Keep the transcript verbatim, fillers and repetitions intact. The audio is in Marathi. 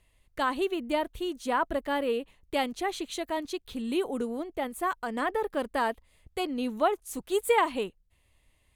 काही विद्यार्थी ज्या प्रकारे त्यांच्या शिक्षकांची खिल्ली उडवून त्यांचा अनादर करतात ते निव्वळ चुकीचे आहे.